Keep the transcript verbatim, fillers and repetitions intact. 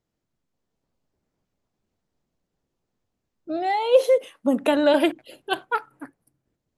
ไม่เหมือนกันเลย